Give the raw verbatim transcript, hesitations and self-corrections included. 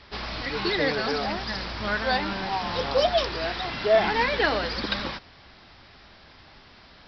They're cuter though. Yeah. Right? What are those?